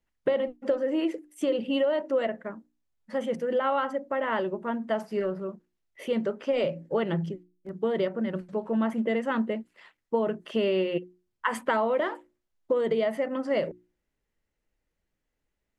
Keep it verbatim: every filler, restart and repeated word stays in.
Pero entonces, si, si el giro de tuerca, o sea, si esto es la base para algo fantasioso, siento que, bueno, aquí se podría poner un poco más interesante, porque hasta ahora podría ser, no sé,